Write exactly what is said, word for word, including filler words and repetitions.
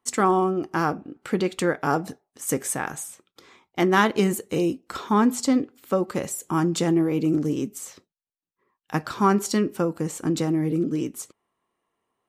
strong uh, predictor of success. And that is a constant focus on generating leads. A constant focus on generating leads.